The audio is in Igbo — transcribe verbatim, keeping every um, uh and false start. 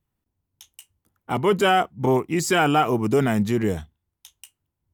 Abuja bụ isi ala obodo Nigeria.